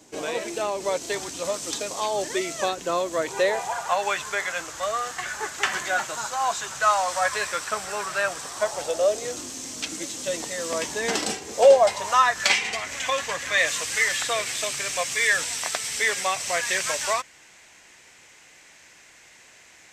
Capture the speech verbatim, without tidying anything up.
Murphy dog right there, which is one hundred percent all beef hot dog right there. Always bigger than the bun. We got the sausage dog right there. It's going to come loaded down with the peppers and onions. Get you taken care of right there. Or tonight, Oktoberfest, a beer soaked, soaking in my beer, beer mop right there, my broth.